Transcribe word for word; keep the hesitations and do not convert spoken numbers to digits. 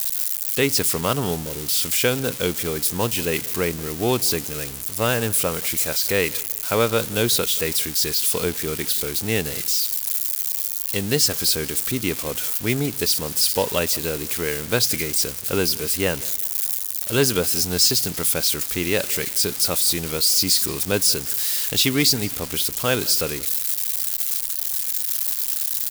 Data from animal models have shown that opioids modulate brain reward signaling via an inflammatory cascade. However, no such data exists for opioid-exposed neonates. In this episode of Pediapod, we meet this month's spotlighted early career investigator, Elizabeth Yen. Elizabeth is an assistant professor of pediatrics at Tufts University School of Medicine, and she recently published a pilot study